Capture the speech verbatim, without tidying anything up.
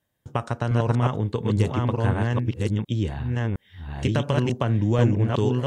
kesepakatan norma untuk menjadi pegangan ia. Kita perlu panduan untuk